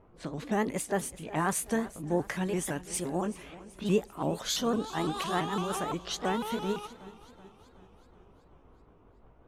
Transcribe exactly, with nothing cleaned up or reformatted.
Insofern ist das die erste Vokalisation, die auch schon ein kleiner Mosaikstein für die